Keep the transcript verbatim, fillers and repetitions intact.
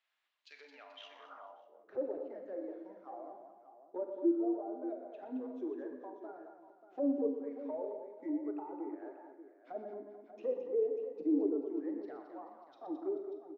这个鸟是个鸟，可我现在也很好啊，我吃喝玩乐全由主人包办，丰富对头，并不打脸，还能天天听我的主人讲话唱歌。